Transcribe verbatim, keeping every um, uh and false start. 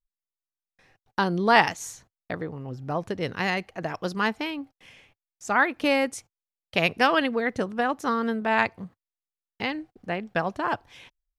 Unless everyone was belted in. I, I that was my thing. Sorry, kids. Can't go anywhere till the belt's on in the back. And they'd belt up.